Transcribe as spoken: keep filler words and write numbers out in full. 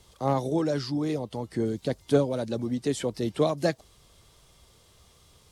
un rôle à jouer en tant qu'acteur voilà, de la mobilité sur le territoire.